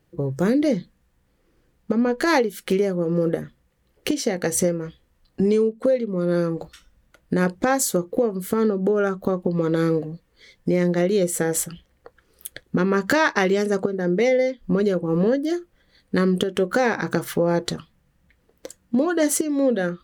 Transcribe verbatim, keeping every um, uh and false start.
Kwa upande? Mama Kaa alifikiria kwa muda. Kisha akasema, ni ukweli mwanangu. Napaswa kuwa mfano bora kwako mwanangu. Niangalie sasa. Mama Kaa alianza kwenda mbele moja kwa moja na mtoto Kaa akafuata. Muda si muda,